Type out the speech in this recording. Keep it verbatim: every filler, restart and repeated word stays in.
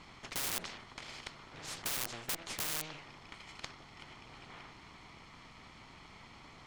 Spoils of victory.